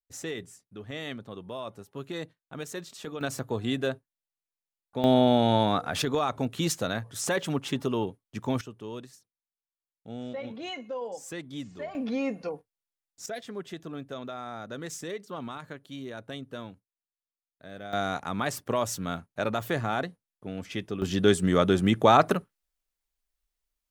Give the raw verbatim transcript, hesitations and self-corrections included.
Mercedes, do Hamilton, do Bottas, porque a Mercedes chegou nessa corrida com... Chegou à conquista, né? Do sétimo título de construtores. Um, seguido! Um, seguido! Seguido! Sétimo título, então, da, da Mercedes, uma marca que até então era a mais próxima, era da Ferrari, com os títulos de dois mil a dois mil e quatro.